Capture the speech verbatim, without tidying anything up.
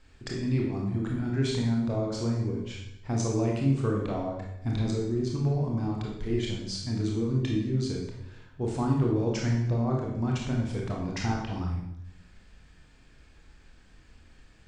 To anyone who can understand dogs' language, has a liking for a dog, and has a reasonable amount of patience and is willing to use it, will find a well-trained dog of much benefit on the trap line.